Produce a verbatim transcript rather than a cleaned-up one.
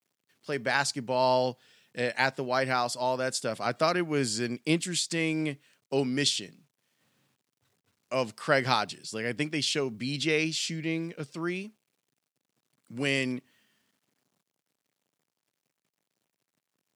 play basketball at the White House, all that stuff. I thought it was an interesting omission of Craig Hodges. Like, I think they show B J shooting a three when